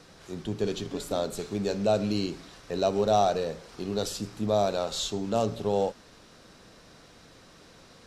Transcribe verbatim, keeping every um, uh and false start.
in tutte le circostanze, quindi andare lì e lavorare in una settimana su un altro